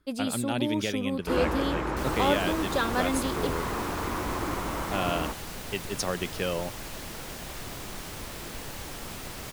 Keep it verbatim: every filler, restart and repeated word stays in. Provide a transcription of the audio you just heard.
Ji I'm I'm not even शुरू getting शुरू into the थे fact that थी like, okay, और yeah, तुम it चांवारन जी requests एक uh, it, it's hard to kill.